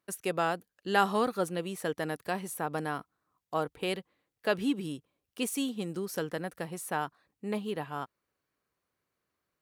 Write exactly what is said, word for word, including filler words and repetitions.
اس کے بعد لاہور غزنوی سلطنت کا حصہ بنا اور پھر کبھی بھی کسی ہندو سلطنت کا حصہ نہیں رہا ۔